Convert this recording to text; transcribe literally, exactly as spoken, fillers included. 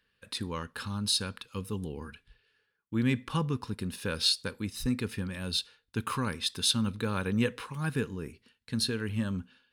to our concept of the Lord, we may publicly confess that we think of him as the Christ, the Son of God, and yet privately consider him